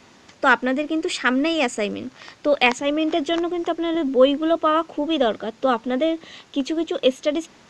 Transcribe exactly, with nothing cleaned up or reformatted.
তো আপনাদের কিন্তু সামনেই অ্যাসাইনমেন্ট, তো অ্যাসাইনমেন্টের জন্য কিন্তু আপনাদের বইগুলো পাওয়া খুবই দরকার। তো আপনাদের কিছু কিছু স্টাডি